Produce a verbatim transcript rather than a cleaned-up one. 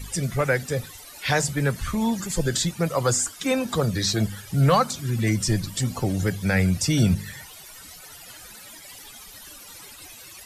product has been approved for the treatment of a skin condition not related to COVID nineteen.